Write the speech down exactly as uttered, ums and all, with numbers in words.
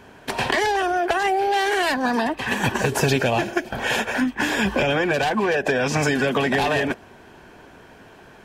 Co říkala? Já nevím, nereaguje, ty. Já jsem si jí ptal, kolik je hodin.